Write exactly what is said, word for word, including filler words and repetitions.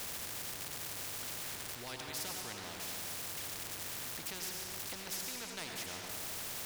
Why do we suffer in life? Because in the scheme of nature,